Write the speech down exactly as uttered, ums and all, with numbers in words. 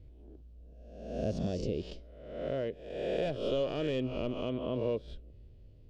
That's my take. Alright, yeah, so I'm in. I'm, I'm, I'm hooked.